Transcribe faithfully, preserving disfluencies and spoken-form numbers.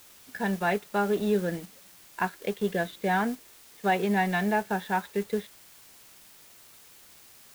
kann weit variieren. Achteckiger Stern, zwei ineinander verschachtelte